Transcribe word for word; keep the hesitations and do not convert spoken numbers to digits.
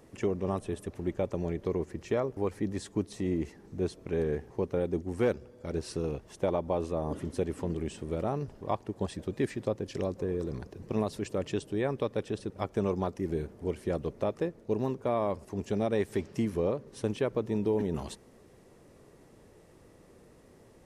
Ce ordonanță este publicată în Monitorul Oficial. Vor fi discuții despre hotărârea de guvern care să stea la baza înființării fondului suveran, actul constitutiv și toate celelalte elemente. Până la sfârșitul acestui an, toate aceste acte normative vor fi adoptate, urmând ca funcționarea efectivă să înceapă din două mii nouăsprezece.